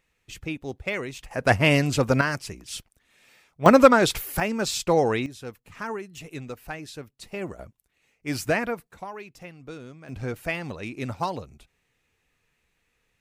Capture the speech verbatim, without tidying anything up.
people perished at the hands of the Nazis. One of the most famous stories of courage in the face of terror is that of Corrie ten Boom and her family in Holland.